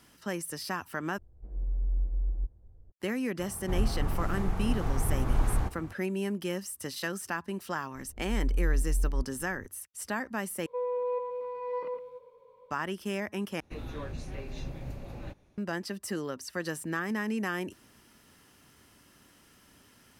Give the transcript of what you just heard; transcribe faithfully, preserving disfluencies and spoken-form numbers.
place to shop for mother. They're your destination for unbeatable savings, from premium gifts to show-stopping flowers and irresistible desserts. Start by saving body care and care. George Station. Bunch of tulips for just nine ninety-nine.